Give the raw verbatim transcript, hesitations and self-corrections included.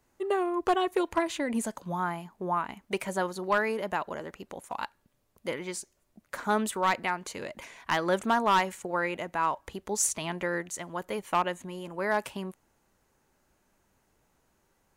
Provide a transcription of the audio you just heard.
no, but I feel pressure. And he's like, why? Why? Because I was worried about what other people thought. That it just comes right down to it. I lived my life worried about people's standards and what they thought of me and where I came from.